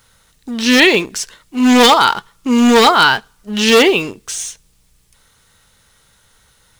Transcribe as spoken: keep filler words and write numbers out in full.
Jinx! Mwah! Mwah! Jinx!